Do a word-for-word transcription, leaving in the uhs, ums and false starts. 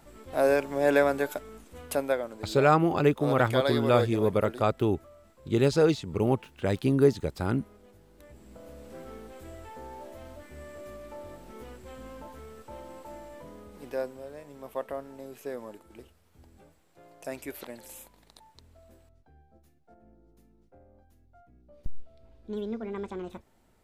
ಅದರ ಮೇಲೆ ಒಂದು ಚಂದ ಕಾಣುತ್ತೆ. ಅಸ್ಸಲಾಮು ಅಲೈಕುಂ ವರಹಮತುಲ್ಲಾಹಿ ವಬರಕಾತು. ییٚلہِ ہسا أسۍ برونٛٹھ ٹریکنگ ٲسۍ گژھان ಇದಾದ್ಮೇಲೆ ನಿಮ್ಮ ಫೋಟೋವನ್ನು ನೀವು ಸೇವ್ ಮಾಡಿಕೊಳ್ಳಿ. Thank you friends. ನೀವು ಇನ್ನೂ ಕೂಡ ನಮ್ಮ ಚಾನಲ್